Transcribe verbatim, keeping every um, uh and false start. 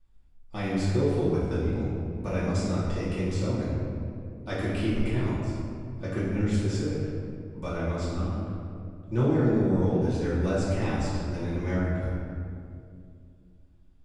I am skillful with the needle, but I must not take in sewing. I could keep accounts. I could nurse the sick, but I must not. Nowhere in the world is there less caste than in America.